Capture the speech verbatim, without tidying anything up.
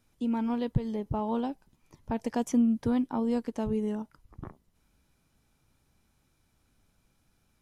Imanol Epelde Pagolak partekatzen dituen audioak eta bideoak.